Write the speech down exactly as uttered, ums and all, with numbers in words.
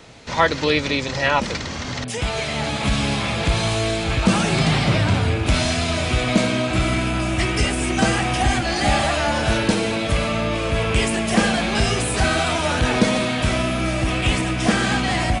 Hard to believe it even happened.